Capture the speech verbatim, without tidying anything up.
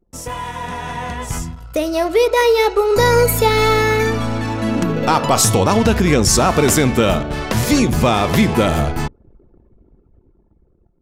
Tenham vida em abundância. A Pastoral da Criança apresenta Viva a Vida.